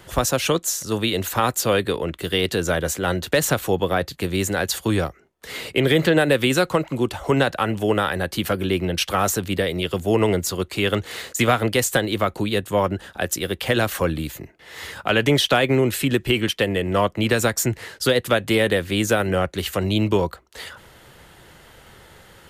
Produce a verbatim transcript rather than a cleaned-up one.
Hochwasserschutz sowie in Fahrzeuge und Geräte sei das Land besser vorbereitet gewesen als früher. In Rinteln an der Weser konnten gut hundert Anwohner einer tiefer gelegenen Straße wieder in ihre Wohnungen zurückkehren. Sie waren gestern evakuiert worden, als ihre Keller voll liefen. Allerdings steigen nun viele Pegelstände in Nordniedersachsen, so etwa der der Weser nördlich von Nienburg.